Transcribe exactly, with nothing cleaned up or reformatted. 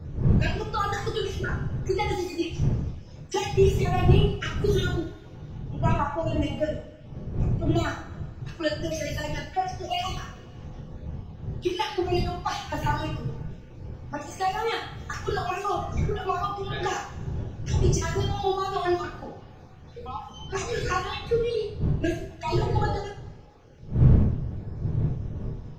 Kamu tuh anak itu juga. Kita ada di sini. Jadi sekarang ini aku sudah bukan aku yang megang. Pernah aku lihat dari saya terus ke Eropa. Kita aku boleh lepas masalah itu. Macam sekarang ya, aku nak malu, aku nak malu pun enggak. Tapi jangan mau malu dengan aku. Tapi sekarang itu ni, kalau kau macam